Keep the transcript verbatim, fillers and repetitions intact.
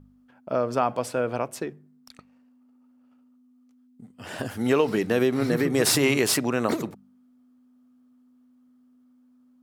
v zápase v Hradci? Mělo by, nevím, nevím jestli, jestli bude nastupovat.